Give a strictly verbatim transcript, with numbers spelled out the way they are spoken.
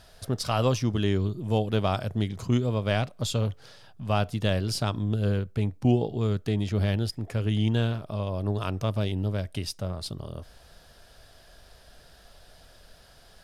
med tredive års jubilæet, hvor det var, at Mikkel Kryger var vært, og så var de der alle sammen, øh, Bengt Burg, øh, Dennis Johannessen, Karina og nogle andre var inde og være gæster og sådan noget.